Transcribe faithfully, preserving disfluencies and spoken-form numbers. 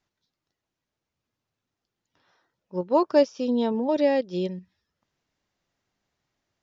глубокое синее море один